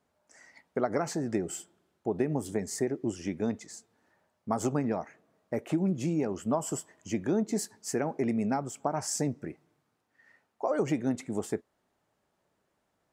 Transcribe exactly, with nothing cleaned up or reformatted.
Pela graça de Deus, podemos vencer os gigantes, mas o melhor é que um dia os nossos gigantes serão eliminados para sempre. Qual é o gigante que você